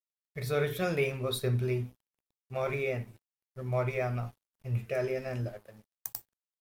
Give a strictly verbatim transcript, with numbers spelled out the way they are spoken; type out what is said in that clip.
Its original name was simply Maurienne or Mauriana in Italian and Latin.